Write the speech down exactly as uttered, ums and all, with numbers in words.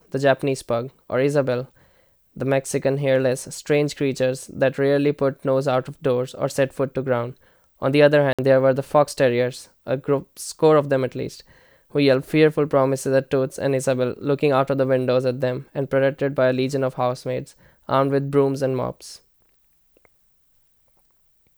the Japanese pug, or Isabel, the Mexican hairless, strange creatures that rarely put nose out of doors or set foot to ground. On the other hand, there were the fox terriers, a group, score of them at least, who yelled fearful promises at Toots and Isabel, looking out of the windows at them and protected by a legion of housemaids, armed with brooms and mops.